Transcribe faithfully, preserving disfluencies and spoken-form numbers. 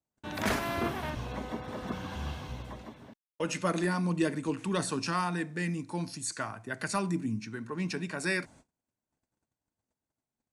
Oggi parliamo di agricoltura sociale e beni confiscati. A Casal di Principe, in provincia di Caserta,